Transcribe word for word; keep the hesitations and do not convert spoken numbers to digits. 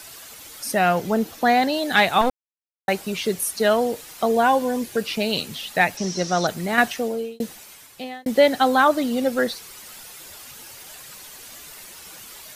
So when planning, I always like you should still allow room for change that can develop naturally, and then allow the universe